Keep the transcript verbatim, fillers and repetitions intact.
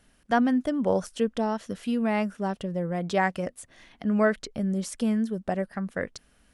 Thumb and Thimble stripped off the few rags left of their red jackets, and worked in their skins with better comfort.